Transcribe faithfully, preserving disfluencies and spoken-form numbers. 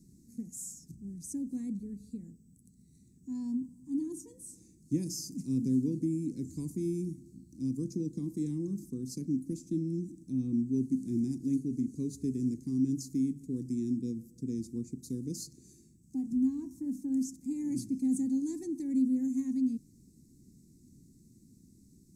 Chris, we're so glad you're here. Um, announcements? Yes, uh, there will be a coffee, uh, virtual coffee hour for Second Christian, um, will be, and that link will be posted in the comments feed toward the end of today's worship service. But not for First Parish, because at eleven thirty we are having a